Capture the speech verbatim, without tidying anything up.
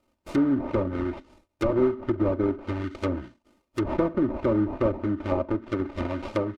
Two studies, brother to brother, turn turn. The second study session topic for the conference